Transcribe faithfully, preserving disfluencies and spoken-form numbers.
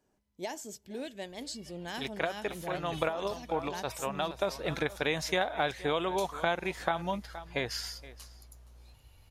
El cráter fue nombrado por los astronautas en referencia al geólogo Harry Hammond Hess.